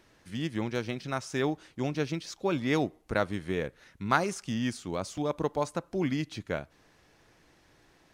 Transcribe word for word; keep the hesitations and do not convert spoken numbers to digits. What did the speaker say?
vive, onde a gente nasceu e onde a gente escolheu para viver. Mais que isso, a sua proposta política.